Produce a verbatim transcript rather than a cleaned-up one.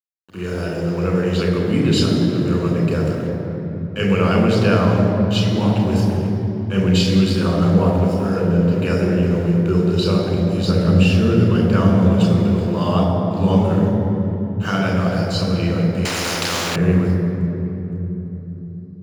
Yeah, and whenever he's like, "But we decided we're gonna run together." And when I was down, she walked with me, and when she was down, I walked with her, and then together, you know, we built this up, and he's like, "I'm sure that my down moments would have been a lot longer had I not had somebody like me with me."